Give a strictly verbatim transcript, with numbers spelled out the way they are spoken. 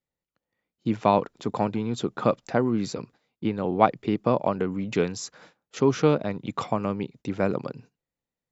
He vowed to continue to curb terrorism in a white paper on the region's social and economic development.